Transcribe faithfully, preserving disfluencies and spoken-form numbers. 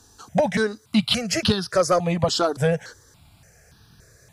Bugün ikinci kez kazanmayı başardı.